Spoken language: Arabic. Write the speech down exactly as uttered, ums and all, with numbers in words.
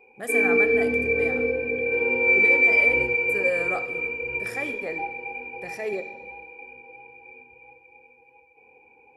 مثلا عملنا اجتماع، فلانة قالت آه، رأي. تخيل تخيل